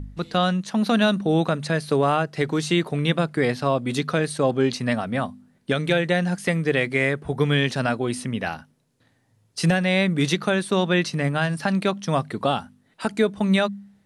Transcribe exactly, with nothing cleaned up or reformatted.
부턴 청소년 보호감찰소와 대구시 공립학교에서 뮤지컬 수업을 진행하며 연결된 학생들에게 복음을 전하고 있습니다. 지난해 뮤지컬 수업을 진행한 산격중학교가 학교 폭력